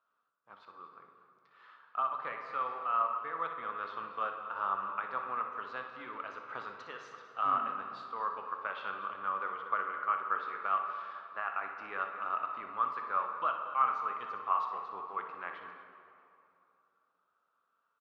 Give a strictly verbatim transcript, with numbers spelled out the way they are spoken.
Absolutely. Uh, okay, so uh, bear with me on this one, but um, I don't want to present you as a presentist uh, in the Mm, historical profession. I know there was quite a bit of controversy about that idea uh, a few months ago, but honestly, it's impossible to avoid connections